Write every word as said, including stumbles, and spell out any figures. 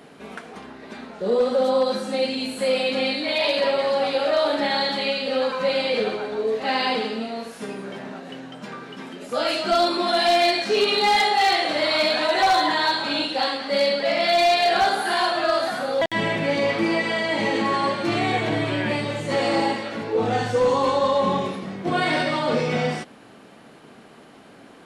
Todos me dicen el negro, Llorona, negro, pero cariñoso. Soy como el chile verde, Llorona, picante, pero sabroso. Que viera, tiene que ser corazón bueno y es.